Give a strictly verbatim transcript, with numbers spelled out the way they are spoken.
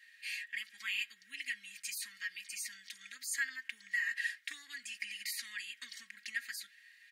Le pourrait Wilgami Tissomba Metisson Tundop Sanmatunda, Toron Diglir Sori, entre Burkina Faso.